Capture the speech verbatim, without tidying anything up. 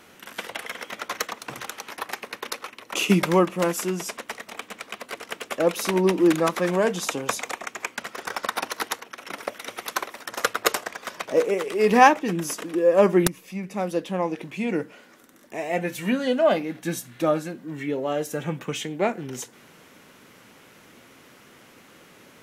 Keyboard presses. Absolutely nothing registers. It, it happens every few times I turn on the computer, and it's really annoying. It just doesn't realize that I'm pushing buttons.